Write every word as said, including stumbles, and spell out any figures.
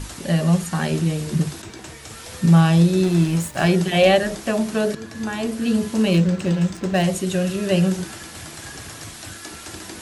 é, lançar ele ainda. Mas a ideia era ter um produto mais limpo mesmo, que a gente soubesse de onde vem os